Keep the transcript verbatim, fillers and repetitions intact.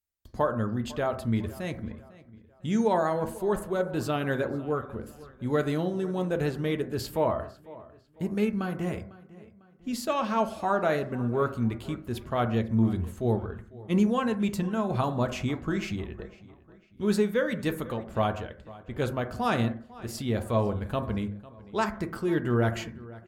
His partner reached out to me to thank me. "You are our fourth web designer that we work with. You are the only one that has made it this far." It made my day. He saw how hard I had been working to keep this project moving forward, and he wanted me to know how much he appreciated it. It was a very difficult project because my client, the C F O in the company, lacked a clear direction.